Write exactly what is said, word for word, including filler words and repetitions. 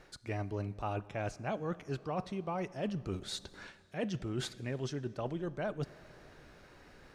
This Gambling Podcast Network is brought to you by Edge Boost. Edge Boost enables you to double your bet with